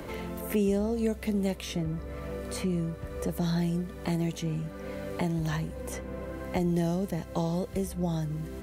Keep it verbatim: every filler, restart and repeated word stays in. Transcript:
Feel your connection to divine energy and light, and know that all is one